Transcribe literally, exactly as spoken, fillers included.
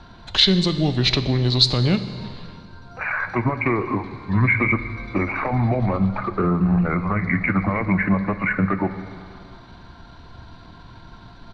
W księdze głowy szczególnie zostanie? To znaczy, myślę, że sam moment, kiedy znalazłem się na placu Świętego